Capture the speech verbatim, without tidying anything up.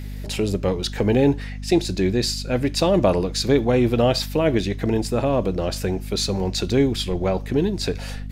As the boat was coming in, it seems to do this every time by the looks of it. Wave a nice flag as you're coming into the harbour. Nice thing for someone to do, sort of welcoming into it.